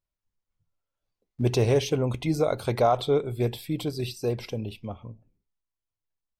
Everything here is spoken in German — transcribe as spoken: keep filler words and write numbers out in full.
Mit der Herstellung dieser Aggregate wird Fiete sich selbständig machen.